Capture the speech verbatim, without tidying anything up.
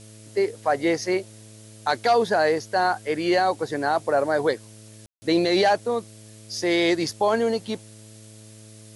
fallece a causa de esta herida ocasionada por arma de fuego. De inmediato se dispone un equipo